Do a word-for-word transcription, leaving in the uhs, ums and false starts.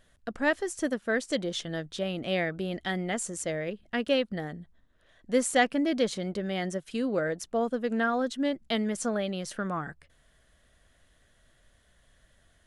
A preface to the first edition of Jane Eyre being unnecessary, I gave none. This second edition demands a few words both of acknowledgment and miscellaneous remark.